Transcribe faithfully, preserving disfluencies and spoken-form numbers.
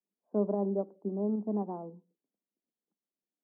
sobre el lloctinent general.